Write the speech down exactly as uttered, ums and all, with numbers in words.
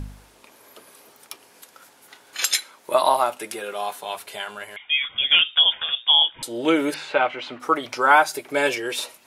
Well, I'll have to get it off off camera here. It's loose after some pretty drastic measures.